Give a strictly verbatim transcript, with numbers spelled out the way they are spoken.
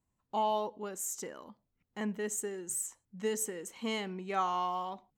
All was still. And this is, this is him, y'all.